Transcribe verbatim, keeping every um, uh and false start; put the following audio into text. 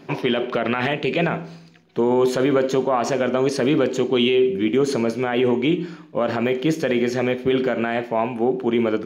Fill up करना है, ठीक है ना। तो सभी बच्चों को आशा करता हूँ कि सभी बच्चों को ये वीडियो समझ में आई होगी और हमें किस तरीके से हमें फिल करना है फॉर्म वो पूरी मदद